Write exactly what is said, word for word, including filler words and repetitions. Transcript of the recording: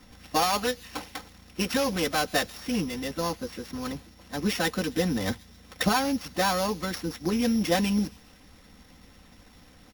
Father? He told me about that scene in his office this morning. I wish I could have been there. Clarence Darrow versus William Jennings